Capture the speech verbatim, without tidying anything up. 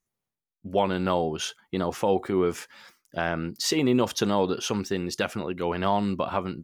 one of knows, you know, folk who have um, seen enough to know that something's definitely going on, but haven't